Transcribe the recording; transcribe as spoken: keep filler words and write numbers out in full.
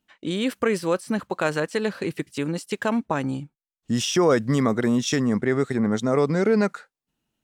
и в производственных показателях эффективности компании. Еще одним ограничением при выходе на международный рынок